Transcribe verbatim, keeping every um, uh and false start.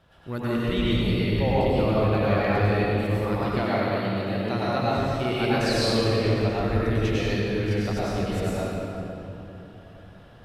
Una delle prime pochi laureate in informatica negli anni ottanta e adesso è diventata una direttrice dell'Università Sapienza.